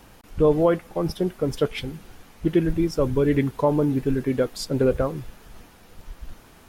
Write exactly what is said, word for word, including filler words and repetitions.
To avoid constant construction, utilities are buried in common utility ducts under the town.